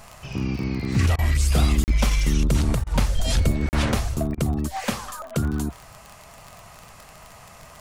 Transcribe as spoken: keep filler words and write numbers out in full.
Non-stop.